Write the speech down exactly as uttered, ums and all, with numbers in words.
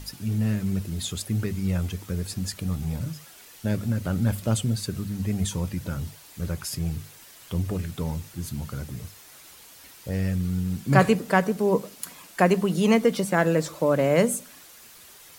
είναι με τη σωστή παιδεία και εκπαίδευση της κοινωνίας να, να, να φτάσουμε σε τούτη την ισότητα μεταξύ των πολιτών της δημοκρατίας. Ε, κάτι, με... κάτι, που, κάτι που γίνεται και σε άλλες χώρες,